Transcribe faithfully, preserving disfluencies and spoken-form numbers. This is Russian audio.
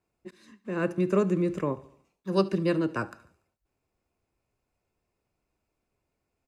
От метро до метро. Вот примерно так.